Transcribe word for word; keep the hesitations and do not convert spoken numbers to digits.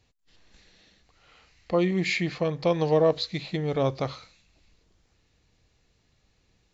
поющий фонтан в арабских эмиратах